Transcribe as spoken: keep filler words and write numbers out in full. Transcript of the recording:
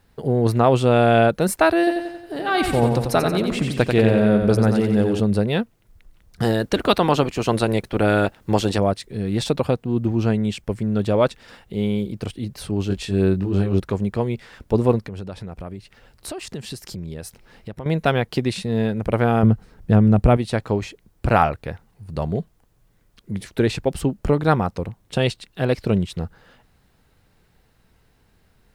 uznał, że ten stary iPhone to wcale nie musi być takie beznadziejne urządzenie, tylko to może być urządzenie, które może działać jeszcze trochę dłużej niż powinno działać i, i, i służyć dłużej użytkownikowi, pod warunkiem, że da się naprawić. Coś w tym wszystkim jest. Ja pamiętam, jak kiedyś naprawiałem, miałem naprawić jakąś pralkę w domu, w której się popsuł programator, część elektroniczna.